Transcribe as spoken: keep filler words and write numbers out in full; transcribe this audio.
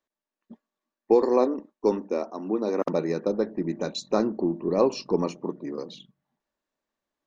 Portland compta amb una gran varietat d'activitats tant culturals com esportives.